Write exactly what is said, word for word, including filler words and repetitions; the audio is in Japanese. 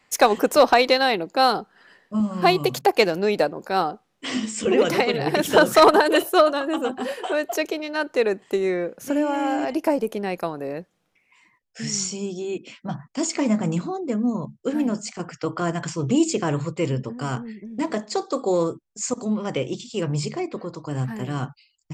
しかも靴を履いてないのか、う履いてきん。たけど脱いだのか、それみはどたこいに置いてな。きたそう、のそうか。なんです、そうなんです。めっちゃ気になってるっていう、それは理ええ解できないかもです。不思うん。議。まあ、確かになんか日本でも海のはい。近くとか、なんかそのビーチがあるホテうんルとか、うんうんうん。なんかちょっとこう、そこまで行き来が短いとことかだっはい。たら、